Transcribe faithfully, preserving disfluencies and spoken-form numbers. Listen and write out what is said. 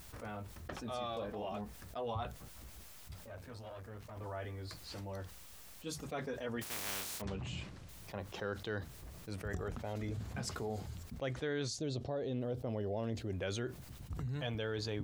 found since uh, you played a, a lot. More. A lot. Yeah, it feels a lot like Earthbound. The writing is similar. Just the fact that everything has so much kind of character is very Earthboundy. That's cool. Like there's there's a part in Earthbound where you're wandering through a desert, mm-hmm. and there is a